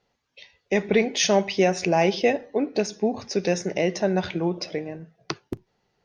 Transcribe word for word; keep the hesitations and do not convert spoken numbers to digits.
Er bringt Jean-Pierres Leiche und das Buch zu dessen Eltern nach Lothringen.